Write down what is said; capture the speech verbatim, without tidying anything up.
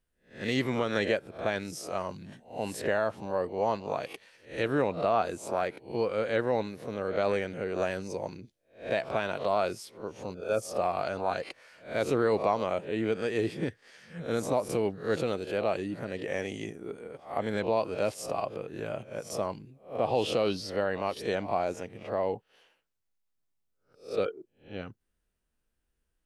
And even when they get the plans um, on Scarif from Rogue One, like, everyone dies. Like, everyone from the Rebellion who lands on that planet dies from the Death Star, and, like, that's a real bummer. Even and it's not till Return of the Jedi you kind of get any... I mean, they blow up the Death Star, but, yeah, it's, um, the whole show's very much the Empire's in control. So, yeah.